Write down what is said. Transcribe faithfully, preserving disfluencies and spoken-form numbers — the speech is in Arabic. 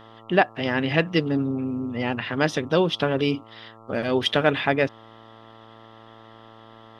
لا يعني هدي من يعني حماسك ده واشتغل ايه، واشتغل حاجة